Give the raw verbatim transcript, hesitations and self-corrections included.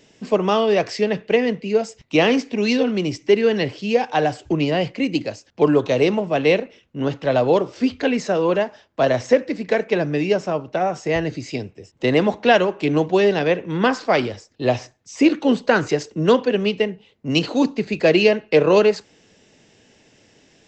informado de acciones preventivas que ha instruido el Ministerio de Energía a las unidades críticas, por lo que haremos valer nuestra labor fiscalizadora para certificar que las medidas adoptadas sean eficientes. Tenemos claro que no pueden haber más fallas. Las circunstancias no permiten ni justificarían errores